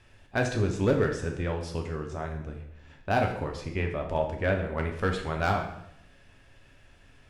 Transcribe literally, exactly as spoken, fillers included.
"As to his liver," said the old soldier resignedly, "that, of course, he gave up altogether when he first went out."